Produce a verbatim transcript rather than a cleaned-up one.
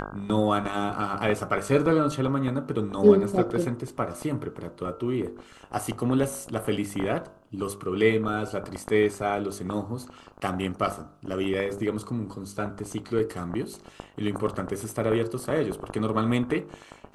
no van a, a- a desaparecer de la noche a la mañana, pero no van a estar Exacto. presentes para siempre, para toda tu vida. Así como las, la felicidad, los problemas, la tristeza, los enojos, también pasan. La vida es, digamos, como un constante ciclo de cambios y lo importante es estar abiertos a ellos, porque normalmente